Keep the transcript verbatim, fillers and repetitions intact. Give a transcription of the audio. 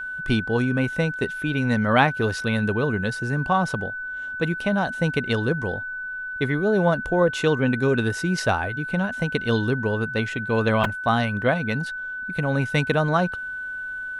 people, you may think that feeding them miraculously in the wilderness is impossible, but you cannot think it illiberal. If you really want poor children to go to the seaside, you cannot think it illiberal that they should go there on flying dragons. You can only think it unlikely.